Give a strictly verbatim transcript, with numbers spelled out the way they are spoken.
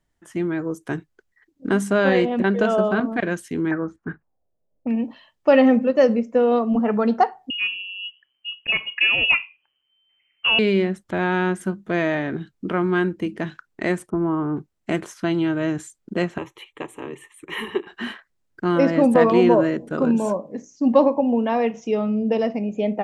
Sí me gustan. No Por soy tanto su fan, ejemplo, pero sí me gustan. mm, por ejemplo, ¿te has visto Mujer Bonita? Sí, está súper romántica. Es como el sueño de, es- de esas chicas a veces, como Es de un poco salir de como, todo eso. como, es un poco como una versión de la Cenicienta.